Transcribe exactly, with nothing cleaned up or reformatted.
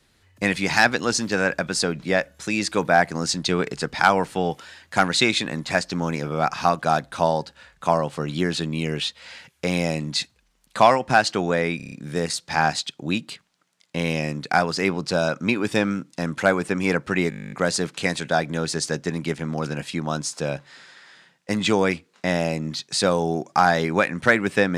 And if you haven't listened to that episode yet, please go back and listen to it. It's a powerful conversation and testimony about how God called Carl for years and years. And Carl passed away this past week, and I was able to meet with him and pray with him. He had a pretty aggressive cancer diagnosis that didn't give him more than a few months to enjoy. And so I went and prayed with him